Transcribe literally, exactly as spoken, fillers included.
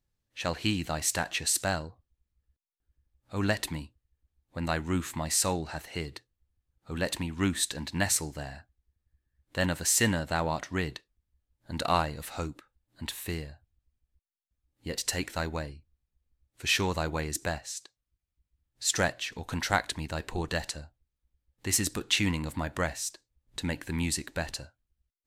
shall he thy stature spell? O let me, when thy roof my soul hath hid, O let me roost and nestle there, then of a sinner thou art rid, and I of hope and fear. Yet take thy way, for sure thy way is best. Stretch or contract me thy poor debtor, this is but tuning of my breast, to make the music better.